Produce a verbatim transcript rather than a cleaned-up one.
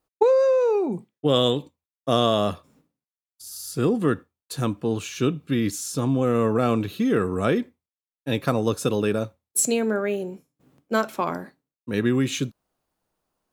Woo! Well, uh, Silver Temple should be somewhere around here, right? And he kind of looks at Alita. It's near Marine. Not far. Maybe we should